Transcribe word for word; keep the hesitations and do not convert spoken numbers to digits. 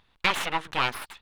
I should have guessed.